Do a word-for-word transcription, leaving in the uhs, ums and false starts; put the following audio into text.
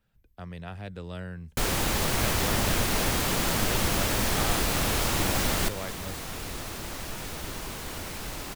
I mean, I had to learn. I feel like most